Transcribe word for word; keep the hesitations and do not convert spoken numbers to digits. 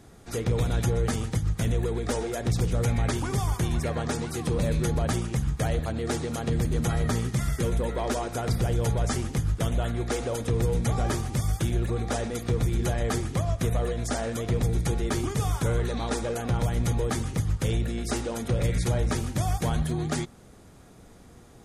Take you on a journey. Anywhere we go, we are the special remedy. Peace of and unity to everybody. Right on the rhythm and the rhythm mind me. Float over waters, fly over sea. London, U K down to Rome, Italy. Feel good vibe, make you feel airy. Different style, make you move to the beat. Girl, them a wiggle and a wine the body. A, B, C down to X, Y, Z. One, two, three.